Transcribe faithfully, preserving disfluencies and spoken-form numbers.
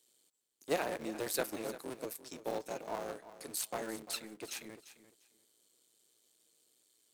Yeah, I mean, there's definitely a group of people that are conspiring to get you